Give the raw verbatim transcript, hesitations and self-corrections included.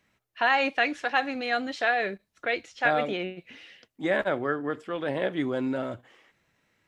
Hi, thanks for having me on the show. It's great to chat with Um, you. yeah, we're we're thrilled to have you. And uh,